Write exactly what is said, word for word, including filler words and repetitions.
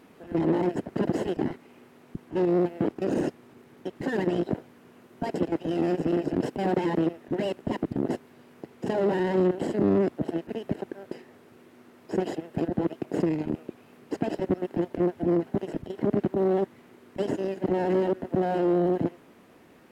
As consider in this economy budget of his is spelled out in red capitals. So I'm sure it was a pretty difficult session for everybody concerned, especially when we think of what is it, equitable basis and all the law